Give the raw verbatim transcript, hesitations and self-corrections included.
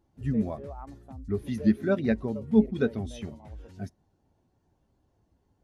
du mois. L'Office des fleurs y accorde beaucoup d'attention.